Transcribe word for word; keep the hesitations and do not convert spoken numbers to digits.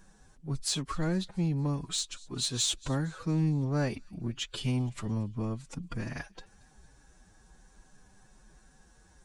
What surprised me most was a sparkling light which came from above the bat.